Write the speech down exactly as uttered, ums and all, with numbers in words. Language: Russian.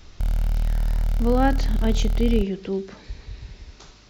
влад а четыре ютуб